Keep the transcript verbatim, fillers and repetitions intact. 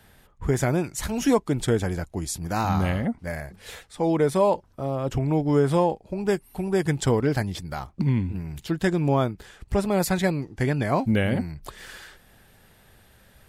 회사는 상수역 근처에 자리 잡고 있습니다. 네. 네. 서울에서 어, 종로구에서 홍대 홍대 근처를 다니신다. 음. 음, 출퇴근 뭐 한 플러스 마이너스 한 시간 되겠네요. 네. 음.